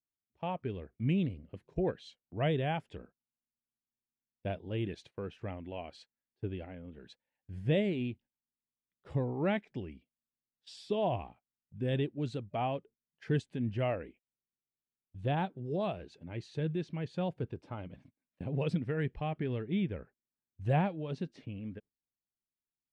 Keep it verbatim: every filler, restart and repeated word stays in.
popular, meaning, of course, right after that latest first-round loss to the Islanders. They correctly saw that it was about Tristan Jarry. That was, and I said this myself at the time, and that wasn't very popular either. That was a team that